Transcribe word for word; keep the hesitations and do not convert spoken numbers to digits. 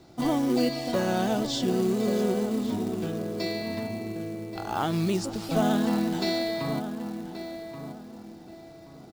Without you, I miss the fun.